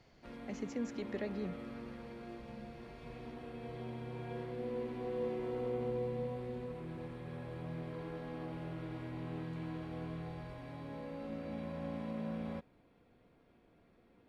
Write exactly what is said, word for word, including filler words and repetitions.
осетинские пироги.